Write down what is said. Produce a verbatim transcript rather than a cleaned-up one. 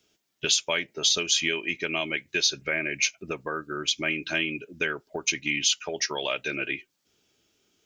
Despite the socio-economic disadvantage, the Burghers maintained their Portuguese cultural identity.